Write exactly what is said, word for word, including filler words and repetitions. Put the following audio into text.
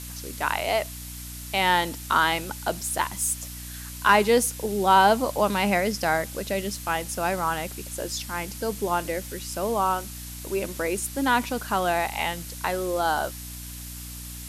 actually dye it, and I'm obsessed. I just love when my hair is dark, which I just find so ironic because I was trying to go blonder for so long. But we embraced the natural color, and I love